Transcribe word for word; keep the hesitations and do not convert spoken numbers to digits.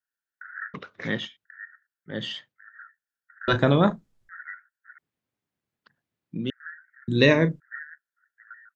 ماشي ماشي. لك انا بقى. مين اللاعب